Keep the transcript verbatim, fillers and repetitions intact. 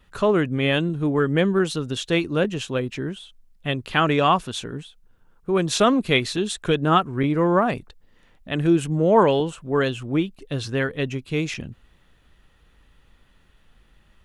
colored men who were members of the state legislatures and county officers, who in some cases could not read or write, and whose morals were as weak as their education.